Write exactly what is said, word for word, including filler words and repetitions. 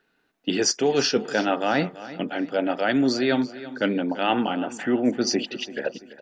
Die historische Brennerei und ein Brennereimuseum können im Rahmen einer Führung besichtigt werden.